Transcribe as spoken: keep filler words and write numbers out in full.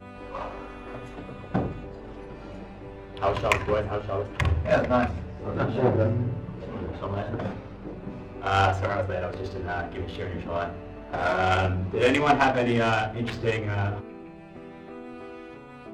How shall it? Go ahead, how shall it? Yeah, nice. I'm not sure. Uh, sorry I was late, I was just in uh, giving sharing your shot. Um, did anyone have any uh, interesting uh,